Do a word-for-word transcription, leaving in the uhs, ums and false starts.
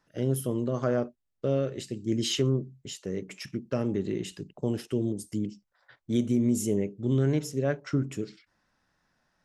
En sonunda hayatta işte gelişim, işte küçüklükten beri işte konuştuğumuz dil, yediğimiz yemek, bunların hepsi birer kültür.